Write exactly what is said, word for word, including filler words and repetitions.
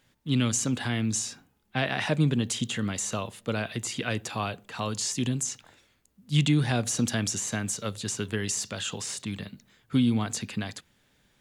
You know, sometimes I, I haven't been a teacher myself, but I, I, te- I taught college students. You do have sometimes a sense of just a very special student who you want to connect.